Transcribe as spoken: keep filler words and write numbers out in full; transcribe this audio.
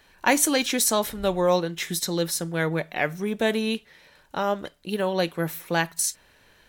isolate yourself from the world and choose to live somewhere where everybody, um, you know, like reflects